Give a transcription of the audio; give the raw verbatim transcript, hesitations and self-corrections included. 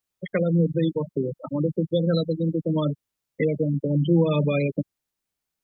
খেলার মধ্যেই করতে হবে। আমাদের ফুটবল খেলাতে কিন্তু তোমার এরকম তোমার জুয়া বা এরকম